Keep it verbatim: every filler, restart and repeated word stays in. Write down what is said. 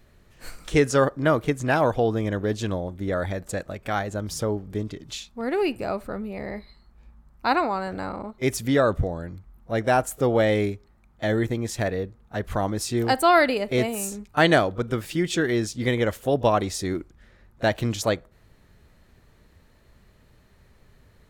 Kids are no kids now are holding an original V R headset. Like, guys, I'm so vintage. Where do we go from here? I don't want to know. It's V R porn. Like, that's the way everything is headed. I promise you. That's already a thing. It's, I know, but the future is you're gonna get a full bodysuit that can just like